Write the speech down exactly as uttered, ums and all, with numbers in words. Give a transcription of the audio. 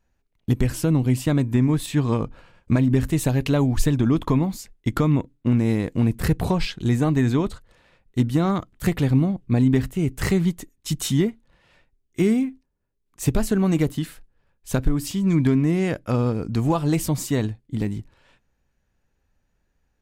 Les personnes ont réussi à mettre des mots sur euh, « ma liberté s'arrête là où celle de l'autre commence ». Et comme on est, on est très proches les uns des autres, eh bien, très clairement, ma liberté est très vite titillée. Et c'est pas seulement négatif, ça peut aussi nous donner euh, de voir l'essentiel, il a dit.